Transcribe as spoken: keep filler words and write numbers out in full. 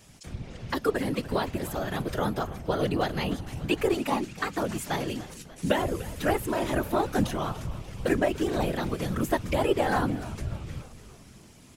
Aku berhenti khawatir soal rambut rontok, walau diwarnai, dikeringkan, atau di-styling. Baru Tresemme Hair Fall Control. Perbaiki helai rambut yang rusak dari dalam.